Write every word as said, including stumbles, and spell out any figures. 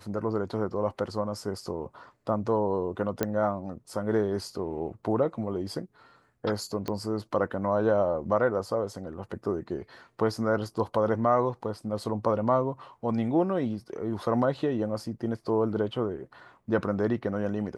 defender los derechos de todas las personas, esto, tanto que no tengan sangre esto pura, como le dicen. Esto, entonces, para que no haya barreras, ¿sabes? En el aspecto de que puedes tener dos padres magos, puedes tener solo un padre mago, o ninguno, y, y usar magia, y aún así tienes todo el derecho de, de aprender y que no haya límites.